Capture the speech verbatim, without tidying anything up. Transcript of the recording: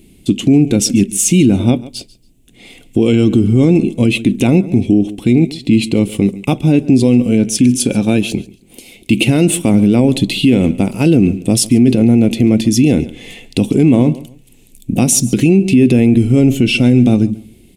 zu tun, dass ihr Ziele habt, wo euer Gehirn euch Gedanken hochbringt, die euch davon abhalten sollen, euer Ziel zu erreichen. Die Kernfrage lautet hier bei allem, was wir miteinander thematisieren, doch immer, was bringt dir dein Gehirn für scheinbare